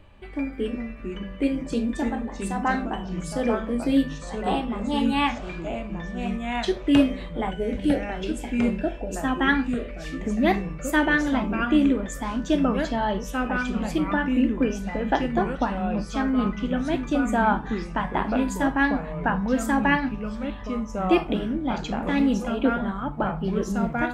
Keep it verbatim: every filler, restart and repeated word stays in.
Thông tin tin chính trong văn bản Sao Băng bản sơ đồ tư duy. Các em lắng nghe nha. Các em lắng nghe nha. Trước tiên là giới thiệu và lý giải nguồn gốc của sao băng. Thứ nhất, sao băng là những tia lửa sáng trên bầu trời và chúng xuyên qua khí quyển với vận tốc khoảng một trăm nghìn ki lô mét trên giờ và tạo nên sao băng và mưa sao băng. Tiếp đến là chúng ta nhìn thấy được nó bởi vì lượng nhiệt phát